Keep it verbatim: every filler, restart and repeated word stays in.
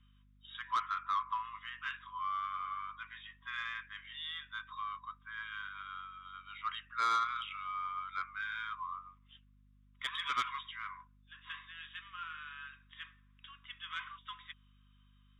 C'est quoi, t'as, t'as, t'as envie d'être, euh, de visiter des villes, d'être côté euh, jolies plages, euh, la mer euh... Quel type de vacances tu aimes? J'aime, euh, j'aime tout type de vacances tant que c'est